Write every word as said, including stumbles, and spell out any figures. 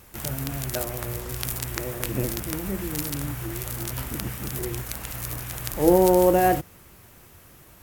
Ora